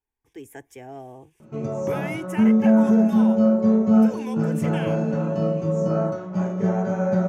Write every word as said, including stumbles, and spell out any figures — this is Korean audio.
또 있었죠. 어이 잘했다 고모. 또 먹고 지나.